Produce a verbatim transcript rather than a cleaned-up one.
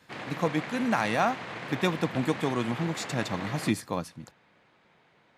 월드컵이 끝나야 그때부터 본격적으로 좀 한국 시차에 적응할 수 있을 것 같습니다.